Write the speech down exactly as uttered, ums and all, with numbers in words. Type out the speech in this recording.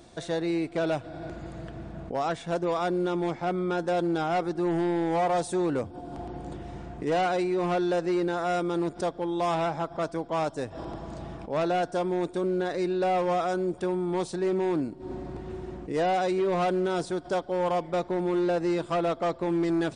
شريك له واشهد ان محمدا عبده ورسوله يا ايها الذين امنوا اتقوا الله حق تقاته ولا تموتن الا وانتم مسلمون يا ايها الناس اتقوا ربكم الذي خلقكم من نفس